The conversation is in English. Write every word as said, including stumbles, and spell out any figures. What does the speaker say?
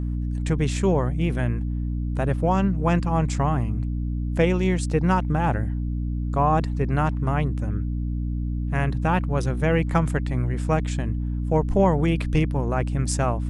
to be sure, even, that if one went on trying, failures did not matter. God did not mind them. And that was a very comforting reflection for poor weak people like himself.